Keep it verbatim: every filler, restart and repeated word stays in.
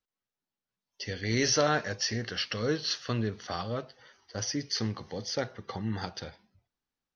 Theresa erzählte stolz von dem Fahrrad, das sie zum Geburtstag bekommen hatte.